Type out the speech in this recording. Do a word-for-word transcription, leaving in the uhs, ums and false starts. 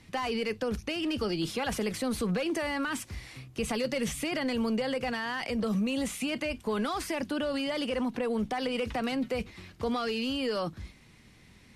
y director técnico, dirigió a la selección sub veinte además, que salió tercera en el Mundial de Canadá en dos mil siete. Conoce a Arturo Vidal y queremos preguntarle directamente cómo ha vivido